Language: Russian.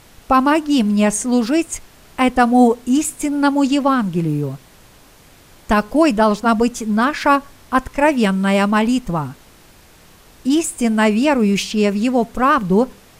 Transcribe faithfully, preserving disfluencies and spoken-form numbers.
Помоги мне служить этому истинному Евангелию. Такой должна быть наша откровенная молитва. Истинно верующие в Его правду